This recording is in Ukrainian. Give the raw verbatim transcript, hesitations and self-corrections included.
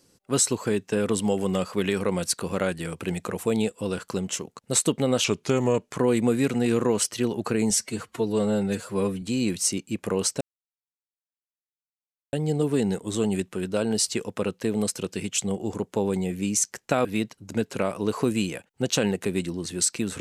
Ви слухаєте розмову на хвилі Громадського радіо. При мікрофоні Олег Климчук. Наступна наша тема про ймовірний розстріл українських полонених в Авдіївці і про останні новини у зоні відповідальності оперативно-стратегічного угруповання військ та від Дмитра Лиховія, начальника відділу зв'язків з